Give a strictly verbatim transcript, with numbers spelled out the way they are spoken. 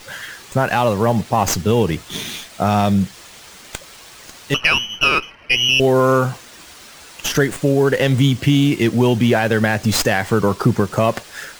it's not out of the realm of possibility. Um, more straightforward M V P, it will be either Matthew Stafford or Cooper Kupp.